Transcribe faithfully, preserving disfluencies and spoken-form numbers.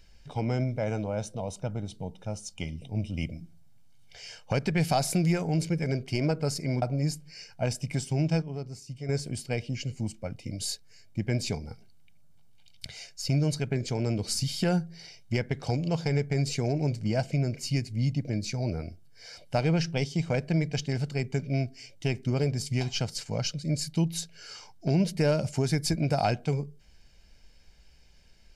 Willkommen bei einer neuesten Ausgabe des Podcasts Geld und Leben. Heute befassen wir uns mit einem Thema, das im Laden ist als die Gesundheit oder der Sieg eines österreichischen Fußballteams, die Pensionen. Sind unsere Pensionen noch sicher? Wer bekommt noch eine Pension und wer finanziert wie die Pensionen? Darüber spreche ich heute mit der stellvertretenden Direktorin des Wirtschaftsforschungsinstituts und der Vorsitzenden der Alto